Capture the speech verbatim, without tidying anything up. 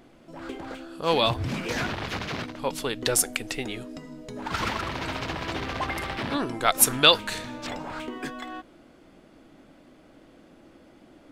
Oh well. Hopefully it doesn't continue. Hmm, got some milk.